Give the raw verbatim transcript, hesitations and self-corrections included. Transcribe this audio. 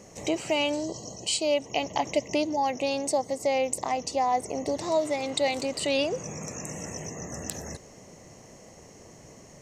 different shape and attractive modern sofa sets ideas in two thousand twenty-three.